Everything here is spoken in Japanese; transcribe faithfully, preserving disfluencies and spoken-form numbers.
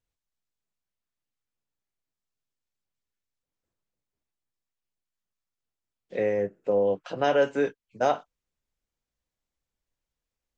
えーっと、必ず、な、